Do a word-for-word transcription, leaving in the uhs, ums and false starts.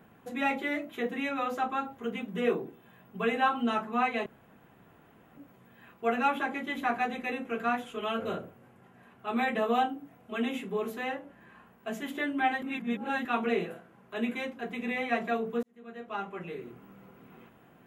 एसबीआयचे क्षेत्रीय व्यवस्थापक प्रदीप देव, बळीराम नाखवा, वडगाव शाखेचे शाखाधिकारी प्रकाश सोनाळकर, अमेय ढवण, मनीष बोरसे, असिस्टंट मॅनेजर विनोद कांबळे, अनिकेत अतिग्रे यांच्या उपस्थितीमध्ये पार पडले।